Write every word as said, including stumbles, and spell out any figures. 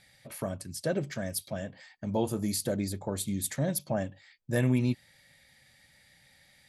front instead of transplant, and both of these studies, of course, use transplant, then we need